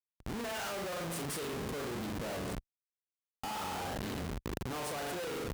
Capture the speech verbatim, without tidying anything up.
Now I'm going to take a further deep breath. Uh, and also I feel